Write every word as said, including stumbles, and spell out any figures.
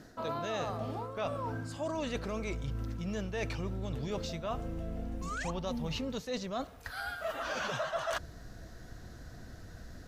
때문에 그러니까 서로 이제 그런 게 이, 있는데 결국은 우혁 씨가 저보다 더 힘도 세지만